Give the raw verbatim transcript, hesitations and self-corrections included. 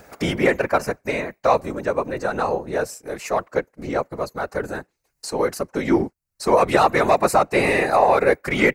T भी enter कर सकते हैं टॉप व्यू में जब आपने जाना हो, या शॉर्टकट भी आपके पास मेथड्स हैं, so it's up to you. सो अब यहाँ पे हम वापस आते हैं और क्रिएट